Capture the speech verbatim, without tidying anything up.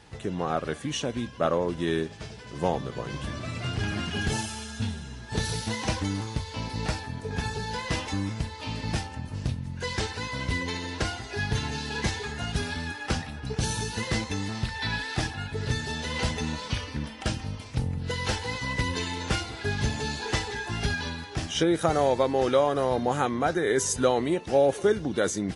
که معرفی شوید برای وام بانکی. شیخنا و مولانا محمد اسلامی غافل بود از این